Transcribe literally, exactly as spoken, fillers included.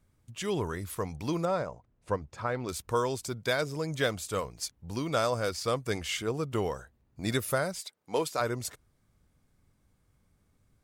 Jewelry from Blue Nile. From timeless pearls to dazzling gemstones, Blue Nile has something she'll adore. Need it fast? Most items